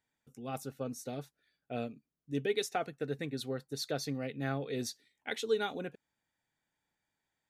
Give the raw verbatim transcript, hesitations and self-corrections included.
Lots of fun stuff. Um, the biggest topic that I think is worth discussing right now is actually not Winnipeg.